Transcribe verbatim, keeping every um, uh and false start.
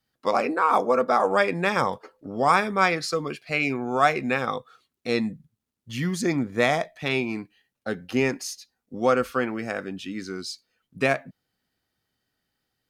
But like, nah, what about right now? Why am I in so much pain right now? And using that pain against what a friend we have in Jesus, that